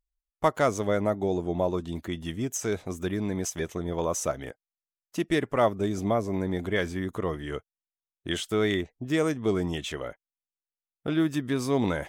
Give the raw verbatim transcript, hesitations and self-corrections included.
показывая на голову молоденькой девицы с длинными светлыми волосами, теперь, правда, измазанными грязью и кровью. И что ей делать было нечего. «Люди безумны»,